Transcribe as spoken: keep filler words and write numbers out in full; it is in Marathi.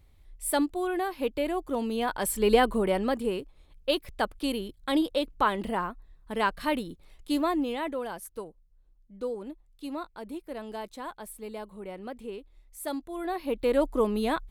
संपूर्ण हेटेरोक्रोमिया असलेल्या घोड्यांमध्ये एक तपकिरी आणि एक पांढरा, राखाडी किंवा निळा डोळा असतो, दोन किंवा अधिक रंगाच्या असलेल्या घोड्यांमध्ये संपूर्ण हेटेरोक्रोमिया